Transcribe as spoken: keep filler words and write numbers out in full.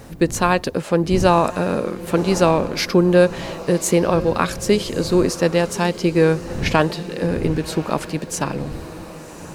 Bezahlt von dieser, äh, von dieser Stunde äh, zehn Euro achtzig. So ist der derzeitige Stand äh, in Bezug auf die Bezahlung.